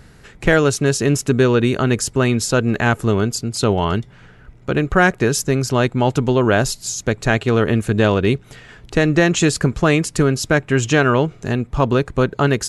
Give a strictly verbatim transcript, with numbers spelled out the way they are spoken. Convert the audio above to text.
carelessness, instability, unexplained sudden affluence, and so on. But in practice, things like multiple arrests, spectacular infidelity, tendentious complaints to inspectors general, and public but unex-